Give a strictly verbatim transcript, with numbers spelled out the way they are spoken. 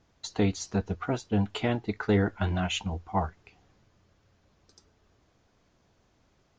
states that the President can't declare a national park.